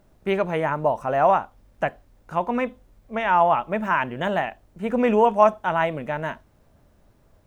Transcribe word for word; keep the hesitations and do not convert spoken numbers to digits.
พี่ก็พยายามบอกเขาแล้วอ่ะแต่เขาก็ไม่ไม่เอาอ่ะไม่ผ่านอยู่นั่นแหละพี่ก็ไม่รู้ว่าเพราะอะไรเหมือนกันอ่ะ